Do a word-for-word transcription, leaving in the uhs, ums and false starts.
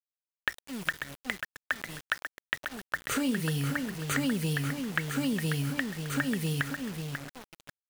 Preview, preview, preview, preview, preview, preview.